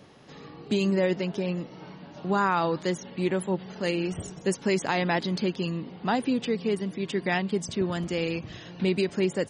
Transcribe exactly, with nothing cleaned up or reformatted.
being there thinking, wow, this beautiful place, this place I imagine taking my future kids and future grandkids to one day, maybe a place that